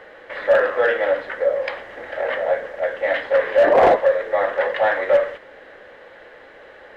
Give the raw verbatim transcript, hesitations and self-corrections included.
Started thirty minutes ago. I, I can't say that.